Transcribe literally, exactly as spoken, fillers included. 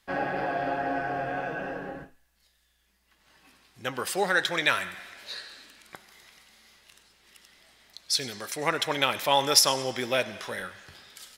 Number four hundred twenty-nine. See, number four hundred twenty-nine. Following this song, we'll be led in prayer.